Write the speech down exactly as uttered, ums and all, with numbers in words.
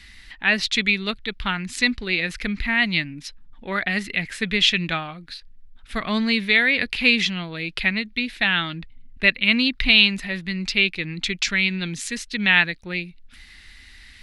as to be looked upon simply as companions or as exhibition dogs, for only very occasionally can it be found that any pains have been taken to train them systematically.